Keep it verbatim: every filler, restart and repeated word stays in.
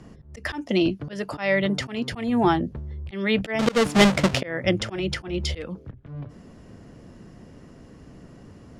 The company was acquired in twenty twenty-one and rebranded as Mincacare in twenty twenty-two.